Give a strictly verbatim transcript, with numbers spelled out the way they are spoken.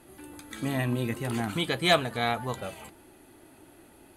แม่มีกระเทียมน้ำมีกระเทียมแล้วก็บวกกับ